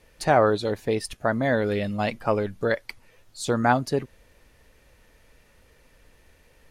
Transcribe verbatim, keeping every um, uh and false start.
Towers are faced primarily in light-colored brick, surmounted